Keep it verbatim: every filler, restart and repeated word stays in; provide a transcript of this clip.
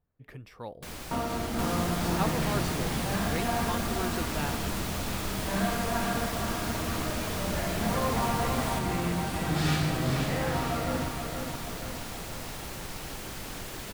control. How remarkable. Great contours of that.